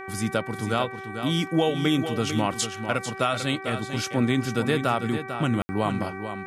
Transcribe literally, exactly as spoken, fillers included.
visita a Portugal e o aumento das mortes. A reportagem é do correspondente da D W, Manuel Luamba.